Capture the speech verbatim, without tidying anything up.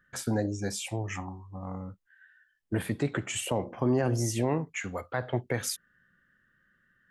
Personnalisation, genre, euh, le fait est que tu sois en première vision, tu vois pas ton perso